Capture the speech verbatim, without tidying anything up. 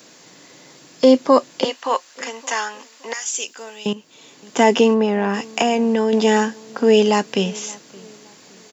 Epok-epok kentang, nasi goreng, daging merah and Nonya kuih lapis.